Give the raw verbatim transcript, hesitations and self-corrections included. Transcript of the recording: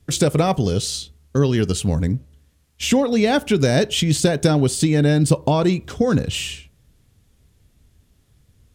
Stephanopoulos earlier this morning. Shortly after that, she sat down with C N N's Audie Cornish.